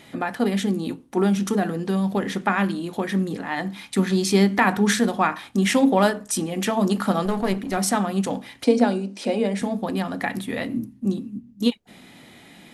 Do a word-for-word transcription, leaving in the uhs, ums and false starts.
吧，特别是你不论是住在伦敦，或者是巴黎，或者是米兰，就是一些大都市的话，你生活了几年之后，你可能都会比较向往一种偏向于田园生活那样的感觉。你你